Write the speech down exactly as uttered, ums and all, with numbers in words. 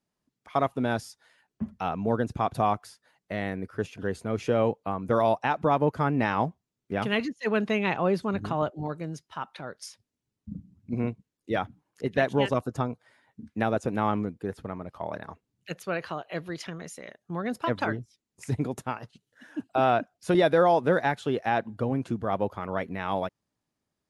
Hot Off the Mess, uh, Morgan's Pop Talks, and the Christian Grey Snow Show. Um, they're all at BravoCon now. Yeah. Can I just say one thing? I always want to mm-hmm. call it Morgan's Pop Tarts. Mm-hmm. Yeah, it, that rolls off the tongue. Now that's what now I'm. That's what I'm going to call it now. That's what I call it every time I say it. Morgan's Pop Tarts. Single time. uh, so yeah, they're all they're actually at going to BravoCon right now. Like